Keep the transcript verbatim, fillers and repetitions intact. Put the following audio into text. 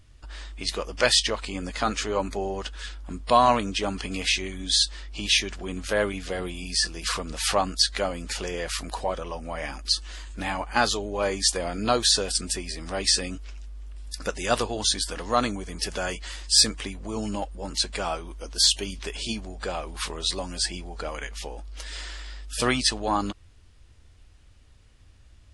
He's got the best jockey in the country on board, and barring jumping issues, he should win very, very easily from the front, going clear from quite a long way out. Now, as always, there are no certainties in racing, but the other horses that are running with him today simply will not want to go at the speed that he will go for as long as he will go at it for. Three to one